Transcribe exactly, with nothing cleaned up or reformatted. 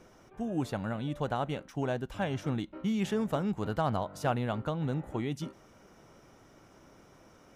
不想让伊托答辩出来的太顺利，一身反骨的大脑下令让肛门括约肌